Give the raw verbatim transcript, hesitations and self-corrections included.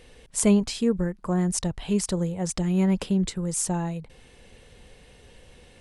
Saint Hubert glanced up hastily as Diana came to his side.